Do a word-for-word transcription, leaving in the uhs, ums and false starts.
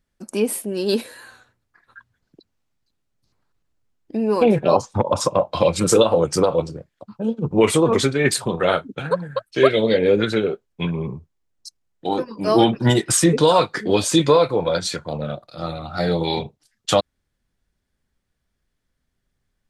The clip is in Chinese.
迪士尼，因为我知道。哦哦哦，知道，我知道，我知道。我说的不是这种 rap，这种感觉就是，嗯，我这么高我你 C Block，我 C Block 我蛮喜欢的，呃，还有